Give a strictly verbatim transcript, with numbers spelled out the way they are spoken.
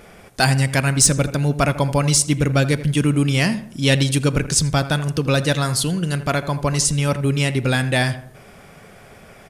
Tak hanya karena bisa bertemu para komponis di berbagai penjuru dunia, Yadi juga berkesempatan untuk belajar langsung dengan para komponis senior dunia di Belanda.